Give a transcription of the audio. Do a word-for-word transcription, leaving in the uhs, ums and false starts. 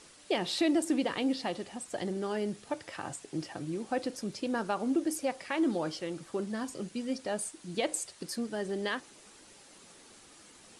Ja, schön, dass du wieder eingeschaltet hast zu einem neuen Podcast-Interview. Heute zum Thema, warum du bisher keine Morcheln gefunden hast und wie sich das jetzt bzw. nach